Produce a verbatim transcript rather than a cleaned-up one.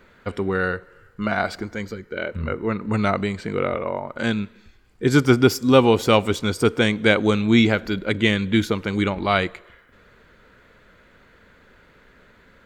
have to wear masks and things like that. Mm. We're, we're not being singled out at all. And it's just this, this level of selfishness to think that when we have to, again, do something we don't like,